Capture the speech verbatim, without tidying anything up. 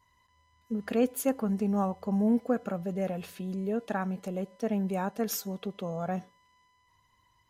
Lucrezia continuò comunque a provvedere al figlio tramite lettere inviate al suo tutore.